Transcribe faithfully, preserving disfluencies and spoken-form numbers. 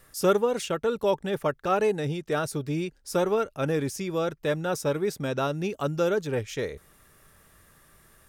Server શટલકોકને ફટકારે નહીં ત્યાં સુધી સર્વર અને રિસીવર તેમના સર્વિસ મેદાનની અંદર જ રહેશે.